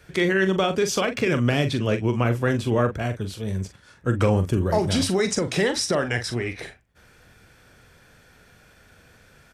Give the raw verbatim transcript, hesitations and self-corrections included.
hearing about this, so I can't imagine like what my friends who are Packers fans are going through right oh, now. Oh, just wait till camp start next week.